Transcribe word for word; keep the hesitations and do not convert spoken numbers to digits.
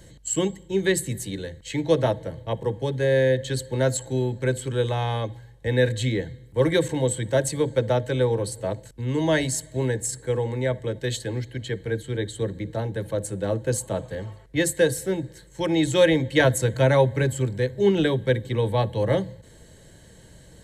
sunt investițiile. Și încă o dată, apropo de ce spuneați cu prețurile la energie. Vă rog eu frumos, uitați-vă pe datele Eurostat. Nu mai spuneți că România plătește nu știu ce prețuri exorbitante față de alte state. Este, sunt furnizori în piață care au prețuri de un leu per kilowattoră